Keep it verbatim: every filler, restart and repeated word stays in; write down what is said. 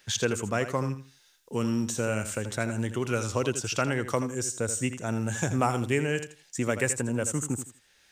Stelle vorbeikommen. Und äh, vielleicht eine kleine Anekdote, dass es heute zustande gekommen ist, das liegt an Maren Renelt. Sie war gestern in der fünften